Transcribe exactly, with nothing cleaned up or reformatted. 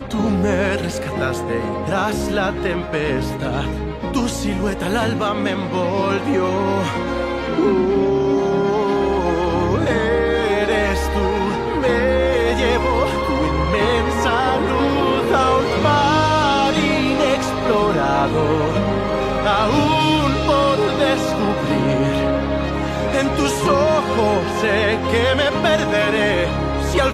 Tú me rescataste tras la tempestad, tu silueta al alba me envolvió. Oh, eres tú, me llevó tu inmensa luz a un mar inexplorado, aún por descubrir. En tus ojos sé que me perderé.